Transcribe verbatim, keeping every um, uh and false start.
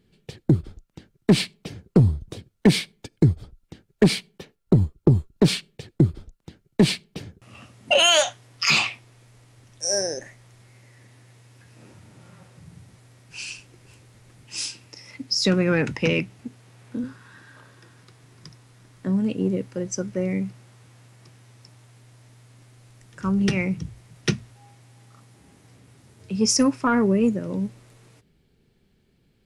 Still think I went pig. I want to eat it, but it's up there. Come here. He's so far away, though.